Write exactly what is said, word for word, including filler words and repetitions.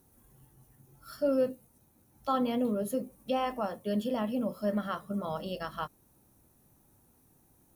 คือตอนเนี้ยหนูรู้สึกแย่กว่าเดือนที่แล้วที่หนูเคยมาหาคุณหมออีกอะค่ะ